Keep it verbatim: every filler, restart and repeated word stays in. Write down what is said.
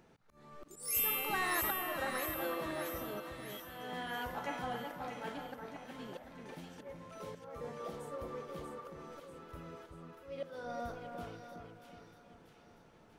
Coklat, aku bermain terus. Oke, kalau kita paling maju kita maju ke tiga.